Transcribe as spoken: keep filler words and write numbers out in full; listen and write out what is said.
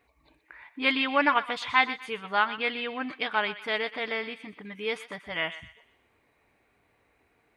Yal yiwen ɣef acḥal i tt-yebḍa, yal yiwen iɣer yettarra talalit n tmedyazt tatrart.